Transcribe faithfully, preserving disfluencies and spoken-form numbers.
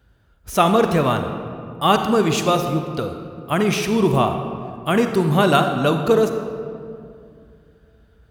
सामर्थ्यवान, आत्मविश्वासयुक्त आणि शूर व्हा आणि तुम्हाला लवकरच